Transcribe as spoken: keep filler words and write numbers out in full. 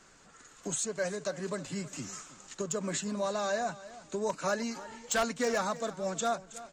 उससे पहले तकरीबन ठीक थी। तो जब मशीन वाला आया तो वो खाली चल के यहाँ पर पहुंचा